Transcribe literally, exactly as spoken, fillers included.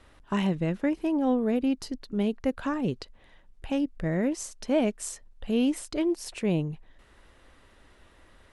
I have everything all ready to make the kite. Paper, sticks, paste, and string.